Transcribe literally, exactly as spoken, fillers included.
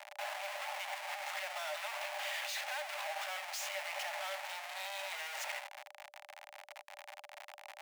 vraiment là. Puis souvent, on comprend aussi avec la pandémie, euh,